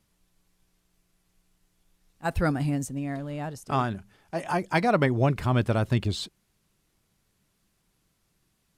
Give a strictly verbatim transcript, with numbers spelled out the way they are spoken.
I throw my hands in the air, Lee. I just do. Uh, I know. I, I, I got to make one comment that I think is